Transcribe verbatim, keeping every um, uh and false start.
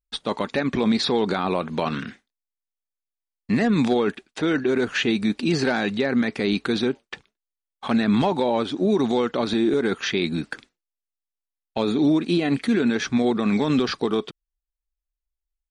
a templomi szolgálatban. Nem volt földörökségük Izrael gyermekei között, hanem maga az Úr volt az ő örökségük. Az Úr ilyen különös módon gondoskodott